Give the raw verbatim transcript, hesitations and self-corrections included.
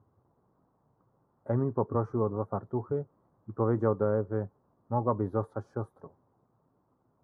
Emil poprosił o dwa fartuchy i powiedział do Ewy: — Mogłabyś zostać siostrą.